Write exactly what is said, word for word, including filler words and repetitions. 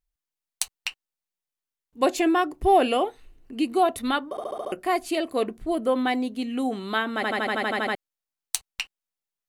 Boche mag polo gi got mabor kaachiel kod puodho manigi lum ma